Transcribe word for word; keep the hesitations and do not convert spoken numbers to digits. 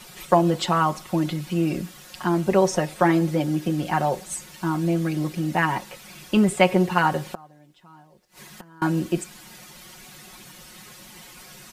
from the child's point of view, um, but also framed then within the adult's um, memory looking back. In the second part of Father and Child, um, it's